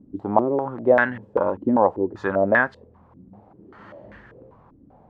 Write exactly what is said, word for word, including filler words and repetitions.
Here's the model again, uh, camera focusing on that.